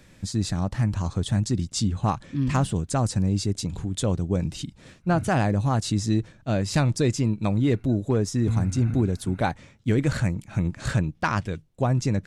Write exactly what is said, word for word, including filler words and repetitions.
是想要探讨河川治理计划它所造成的一些紧箍咒的问题。嗯、那再来的话，其实呃，像最近农业部或者是环境部的主改，嗯、有一个很很很大的关键的